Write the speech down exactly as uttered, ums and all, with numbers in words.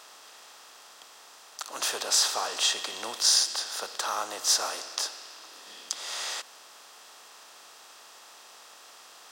und für das Falsche genutzt, vertane Zeit.